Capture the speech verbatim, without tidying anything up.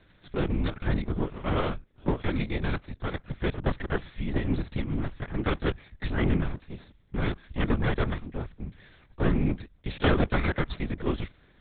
Es bleiben noch einige Vorrangige Nazis-Projekte für. Es gibt auch viele im System, was veränderte kleine Nazis, ja, die dann weitermachen durften. Und ich glaube, daher gab es diese große